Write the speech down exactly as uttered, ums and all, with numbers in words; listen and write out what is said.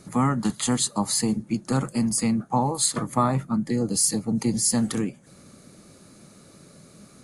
However, the church of Saint Peter and Saint Paul survived until the seventeenth century.